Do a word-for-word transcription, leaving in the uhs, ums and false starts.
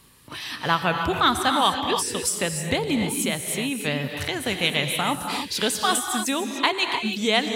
Alors, pour en savoir plus sur cette belle initiative très intéressante, je reçois en studio Annick Viel,